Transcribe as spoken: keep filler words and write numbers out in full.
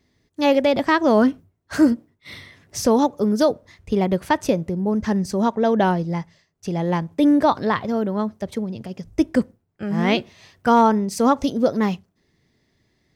Nghe cái tên đã khác rồi. Số học ứng dụng thì là được phát triển từ môn thần số học lâu đời, là chỉ là làm tinh gọn lại thôi, đúng không? Tập trung vào những cái kiểu tích cực. Uh-huh. Đấy. Còn số học thịnh vượng này